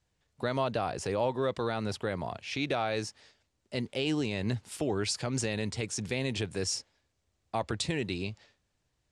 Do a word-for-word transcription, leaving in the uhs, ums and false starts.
Grandma dies. They all grew up around this grandma. She dies. An alien force comes in and takes advantage of this opportunity